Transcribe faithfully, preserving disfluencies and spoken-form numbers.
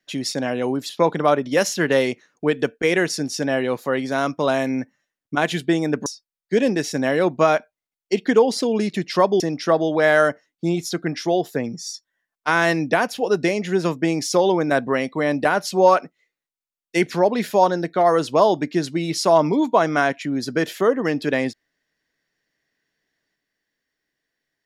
juice scenario. We've spoken about it yesterday with the Peterson scenario, for example, and Matthews being in the good in this scenario, but it could also lead to trouble in trouble where he needs to control things. And that's what the danger is of being solo in that breakaway, and that's what they probably fought in the car as well, because we saw a move by Matthews a bit further into days.